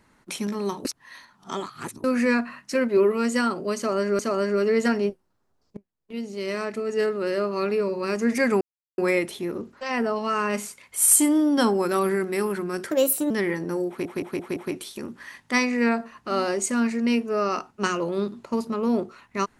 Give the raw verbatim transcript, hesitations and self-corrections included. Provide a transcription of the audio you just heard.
听的老啊啦，就是就是比如说像我小的时候，小的时候就是像林俊杰啊、周杰伦啊、王力宏啊，就是这种我也听。现在的话，新新的我倒是没有什么特别新的人的我会会会会会听，但是呃，像是那个马龙 Post Malone。